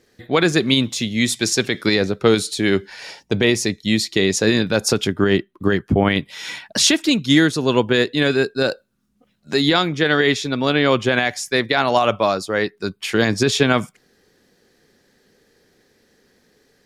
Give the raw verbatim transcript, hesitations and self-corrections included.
What does it mean to you specifically as opposed to the basic use case? I think that's such a great, great point. Shifting gears a little bit, you know, the the the young generation, the millennial Gen X, they've gotten a lot of buzz, right? The transition of